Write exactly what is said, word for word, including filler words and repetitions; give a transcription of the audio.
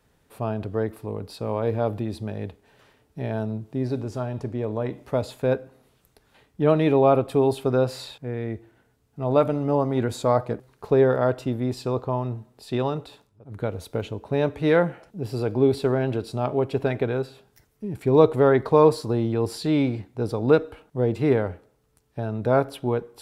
fine to brake fluid. So I have these made, and these are designed to be a light press fit. You don't need a lot of tools for this. A, an eleven millimeter socket, clear R T V silicone sealant. I've got a special clamp here. This is a glue syringe. It's not what you think it is. If you look very closely, you'll see there's a lip right here, and that's what's